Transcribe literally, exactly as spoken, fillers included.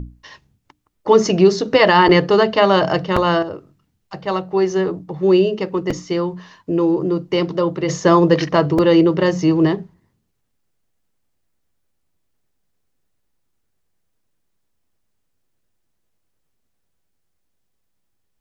conseguiu superar, né, toda aquela, aquela, aquela coisa ruim que aconteceu no, no tempo da opressão, da ditadura aí no Brasil, né?